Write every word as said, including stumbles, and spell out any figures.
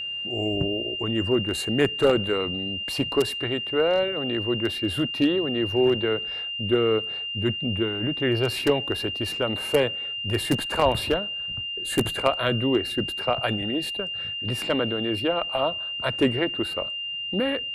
au, au niveau de ses méthodes euh, psychospirituelles, au niveau de ses outils, au niveau de, de, de, de l'utilisation que cet islam fait des substrats anciens, substrats hindous et substrats animistes. L'islam indonésien a intégré tout ça. Mais